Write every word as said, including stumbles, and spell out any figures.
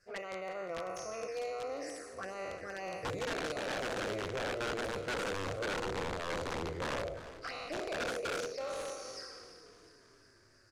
I mean, I never know what's going to be in when I, when I, I think it's, it's just,